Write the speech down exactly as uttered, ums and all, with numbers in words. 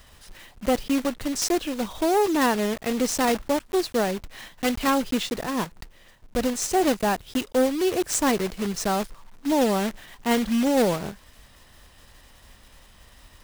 that he would consider the whole matter and decide what was right and how he should act, but instead of that he only excited himself more and more.